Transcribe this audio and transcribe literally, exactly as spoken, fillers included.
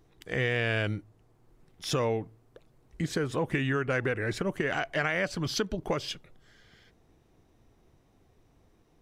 And so he says, okay, you're a diabetic. I said, okay. I, and I asked him a simple question.